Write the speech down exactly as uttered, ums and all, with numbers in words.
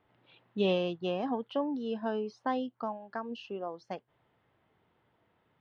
爺爺好鍾意去西貢金樹路食